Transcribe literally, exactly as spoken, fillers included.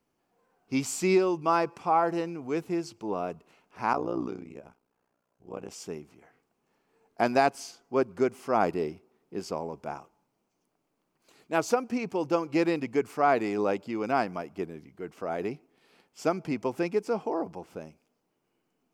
He sealed my pardon with his blood. Hallelujah. What a Savior. And that's what Good Friday is all about. Now, some people don't get into Good Friday like you and I might get into Good Friday. Some people think it's a horrible thing.